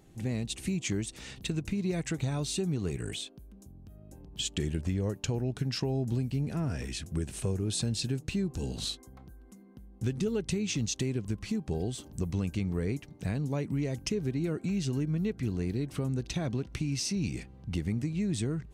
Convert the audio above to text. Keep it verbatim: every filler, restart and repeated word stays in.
advanced features to the pediatric house simulators. State-of-the-art total control blinking eyes with photosensitive pupils. The dilatation state of the pupils, the blinking rate, and light reactivity are easily manipulated from the tablet P C, giving the user